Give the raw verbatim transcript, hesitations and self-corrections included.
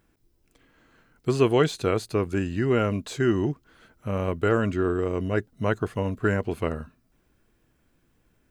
This is a voice test of the U M two uh, Behringer uh, mic microphone preamplifier.